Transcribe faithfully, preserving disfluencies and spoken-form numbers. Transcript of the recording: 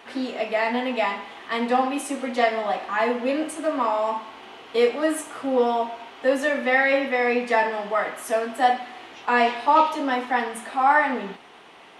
Repeat again and again, and don't be super general like, I went to the mall, it was cool. Those are very, very general words. So instead, I hopped in my friend's car and we